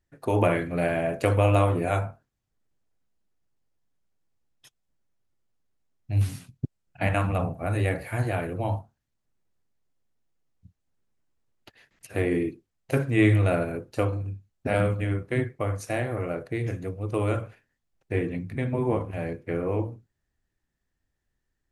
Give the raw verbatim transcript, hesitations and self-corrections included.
của bạn là trong bao lâu vậy ha? Ừ. Hai năm là một khoảng thời gian khá dài đúng không? Thì tất nhiên là trong theo như cái quan sát hoặc là cái hình dung của tôi á, thì những cái mối quan hệ kiểu